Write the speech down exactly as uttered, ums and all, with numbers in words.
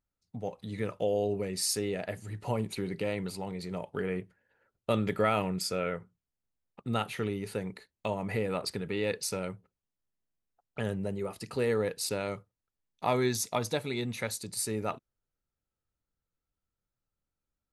what you can always see at every point through the game as long as you're not really underground. So naturally you think, oh, I'm here, that's going to be it. So, and then you have to clear it. So I was I was definitely interested to see that